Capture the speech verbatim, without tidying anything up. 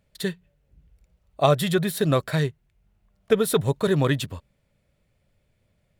ଛେ! ଆଜି ଯଦି ସେ ନ ଖାଏ, ତେବେ ସେ ଭୋକରେ ମରିଯିବ ।